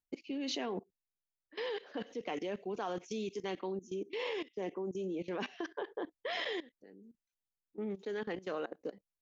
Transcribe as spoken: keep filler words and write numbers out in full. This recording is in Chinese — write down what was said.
Q Q 炫舞，就感觉古早的记忆正在攻击，正在攻击你是吧？真的，嗯，真的很久了，对。